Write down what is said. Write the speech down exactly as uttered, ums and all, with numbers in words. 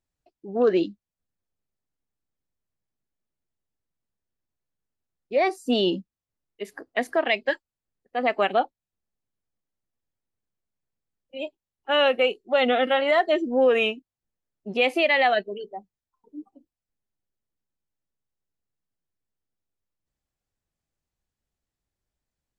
Woody. Jessie. ¿Es, es correcto? ¿Estás de acuerdo? Sí. Ok, bueno, en realidad es Woody. Jessie era la baterita.